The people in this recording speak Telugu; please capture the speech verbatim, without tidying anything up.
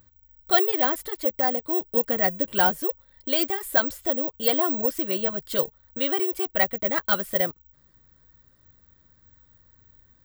కొన్ని రాష్ట్ర చట్టాలకు ఒక రద్దు క్లాజు లేదా సంస్థను ఎలా మూసివేయవచ్చో వివరించే ప్రకటన అవసరం.